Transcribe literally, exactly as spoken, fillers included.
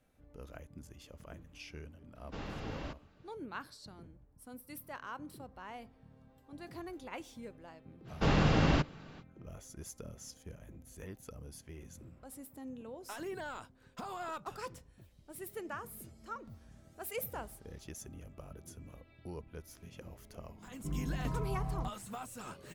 bereiten sich auf einen schönen Abend vor. Nun mach schon, sonst ist der Abend vorbei und wir können gleich hier bleiben. Ah, was ist das für ein seltsames Wesen? Was ist denn los? Alina, hau ab! Oh Gott, was ist denn das? Tom, was ist das? Welches in ihrem Badezimmer urplötzlich auftaucht. Ein Skelett! Komm her, Tom! Aus Wasser!